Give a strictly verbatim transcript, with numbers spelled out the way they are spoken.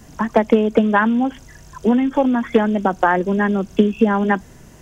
hasta que tengamos una información de papá, alguna noticia, una